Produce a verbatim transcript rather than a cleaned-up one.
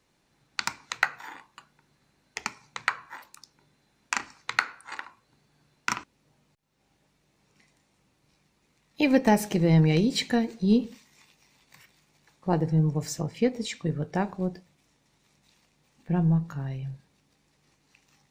И вытаскиваем яичко и вкладываем его в салфеточку и вот так вот промокаем.